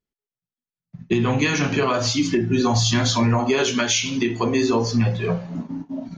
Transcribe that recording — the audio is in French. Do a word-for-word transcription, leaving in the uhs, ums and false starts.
Les langages impératifs les plus anciens sont les langages machine des premiers ordinateurs.